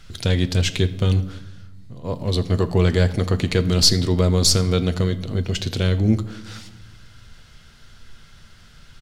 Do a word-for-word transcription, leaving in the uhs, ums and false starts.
tágításképpen azoknak a kollégáknak, akik ebben a szindrómában szenvednek, amit, amit most itt rágunk.